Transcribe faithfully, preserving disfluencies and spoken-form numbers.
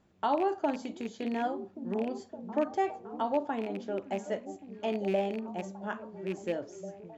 Our constitutional rules protect our financial assets and land as part reserves.